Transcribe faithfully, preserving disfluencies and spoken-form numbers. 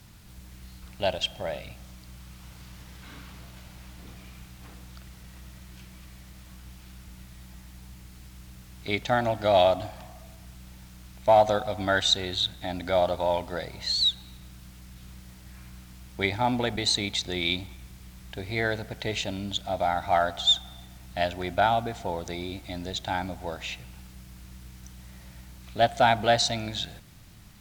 Let us pray. Eternal God, Father of mercies and God of all grace, we humbly beseech Thee to hear the petitions of our hearts as we bow before Thee in this time of worship. Let Thy blessings